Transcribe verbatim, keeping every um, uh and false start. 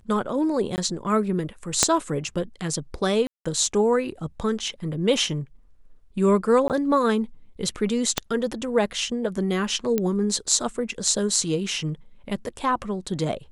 not only as an argument for suffrage, but as a play, a story, a punch, and a mission. Your Girl and Mine is produced under the direction of the National Women's Suffrage Association at the Capitol today.